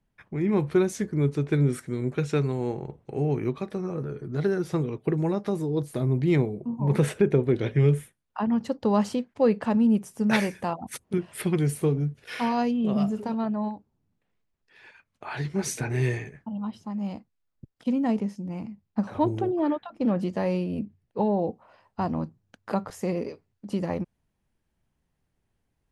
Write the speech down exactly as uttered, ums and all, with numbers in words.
もう今プラスチックになっちゃってるんですけど、昔あの、おお、よかったな、誰々さんからこれもらったぞ、つってあの瓶を持たそう、された覚えがあります。あのちょっと和紙っぽい紙に包まれた、そうです、そうです。かわいいあ、水玉の、ありましたね。ありましたね。きりないですね。なんか本当いやもにあの時の時代を、あの、学生時代